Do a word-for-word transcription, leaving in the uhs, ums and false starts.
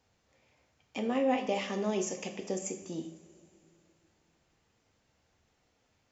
am I right that Hanoi is a capital city